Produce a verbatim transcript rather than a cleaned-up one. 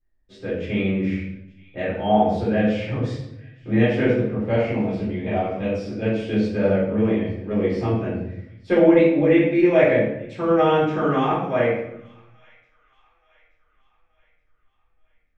to change at all. So that shows, I mean, that shows the professionalism you have. That's that's just uh, really really something. So would it would it be like a turn on, turn off? Like